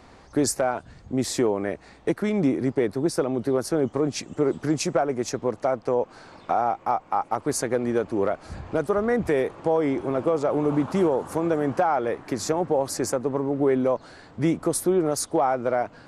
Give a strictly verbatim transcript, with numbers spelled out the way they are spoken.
questa missione e quindi, ripeto, questa è la motivazione principale che ci ha portato a, a, a questa candidatura. Naturalmente poi una cosa, un obiettivo fondamentale che ci siamo posti è stato proprio quello di costruire una squadra